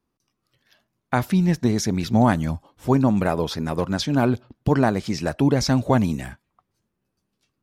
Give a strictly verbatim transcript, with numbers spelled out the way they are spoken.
A fines de ese mismo año fue nombrado senador nacional por la legislatura sanjuanina.